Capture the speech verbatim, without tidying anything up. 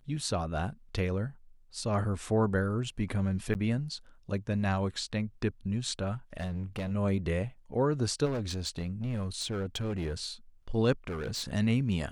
You saw that, Taylor. Saw her forebears become amphibians, like the now extinct Dipnusta and Ganoidae, or the still existing Neoceratodius, Polypterus, and Amia.